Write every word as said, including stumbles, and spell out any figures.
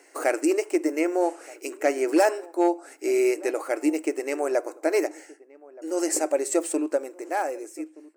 jardines que tenemos en Calle Blanco, eh, de los jardines que tenemos en la Costanera. No desapareció absolutamente nada, es decir,